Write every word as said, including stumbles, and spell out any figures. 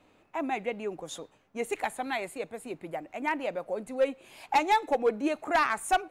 e ma adwade nkoso ye sika sam na ye se ye pese ye pagya no enya de ye beko nti wei enye nkomodie kura asam